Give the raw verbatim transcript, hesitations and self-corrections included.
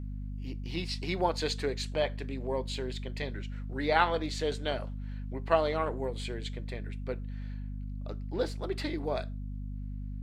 he, he, he wants us to expect to be World Series contenders. Reality says no. We probably aren't World Series contenders. But uh, listen, let me tell you what.